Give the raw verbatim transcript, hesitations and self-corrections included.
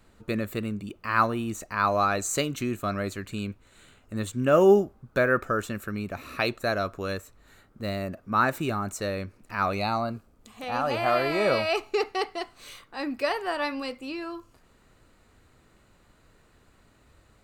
benefiting the Allies, Allies, Saint Jude fundraiser team. And there's no better person for me to hype that up with than my fiance, Allie Allen. Hey, Allie, hey. How are you? I'm good that I'm with you.